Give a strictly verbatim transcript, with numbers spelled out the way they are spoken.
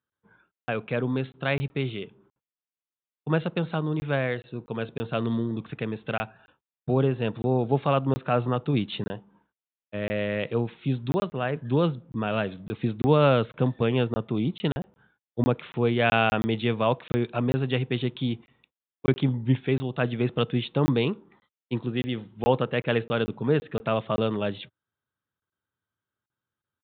Ah, eu quero mestrar R P G. Começa a pensar no universo, começa a pensar no mundo que você quer mestrar. Por exemplo, vou, vou falar dos meus casos na Twitch, né? É, eu fiz duas lives, duas lives, eu fiz duas campanhas na Twitch, né? Uma que foi a medieval, que foi a mesa de R P G que foi que me fez voltar de vez pra Twitch também. Inclusive, volta até aquela história do começo que eu tava falando lá de